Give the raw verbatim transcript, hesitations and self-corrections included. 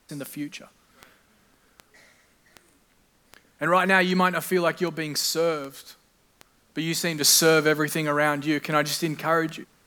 in the future. And right now you might not feel like you're being served, but you seem to serve everything around you. Can I just encourage you?